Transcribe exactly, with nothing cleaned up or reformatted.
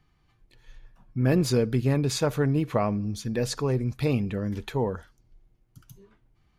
Menza began to suffer knee problems and escalating pain during the tour.